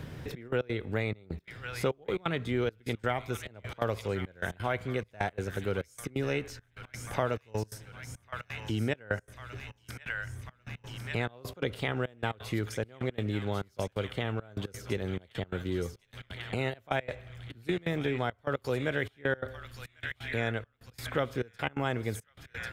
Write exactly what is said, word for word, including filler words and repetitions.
to be really raining. So what we want to do is we can drop this in a particle emitter. And how I can get that is if I go to Simulate Particles Emitter, and I'll just put a camera in now too, because I know I'm going to need one. So I'll put a camera and just get in my camera view. And if I zoom into my particle emitter here and scrub through the timeline, we can